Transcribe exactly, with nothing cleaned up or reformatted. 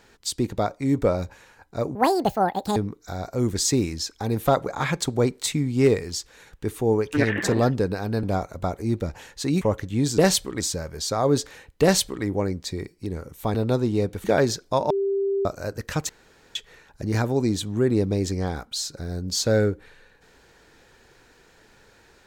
speak about Uber uh, way before it came uh, overseas. And in fact, I had to wait two years before it came to London and then out about Uber. So you, I could use the desperately service. So I was desperately wanting to, you know, find another year before. You guys are at the cutting edge and you have all these really amazing apps. And so